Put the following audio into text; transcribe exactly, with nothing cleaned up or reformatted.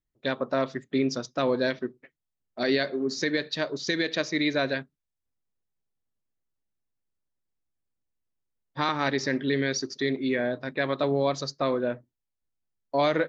क्या पता फिफ्टीन सस्ता हो जाए, फिफ्ट या उससे भी अच्छा, उससे भी अच्छा सीरीज आ जाए। हाँ हाँ, रिसेंटली में सिक्सटीन ई आया था, क्या पता वो और सस्ता हो जाए। और